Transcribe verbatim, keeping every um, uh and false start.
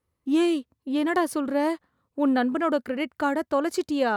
ஏய் என்னடா சொல்ற, உன் நண்பனோட கிரெடிட் கார்ட தொலைச்சிட்டியா?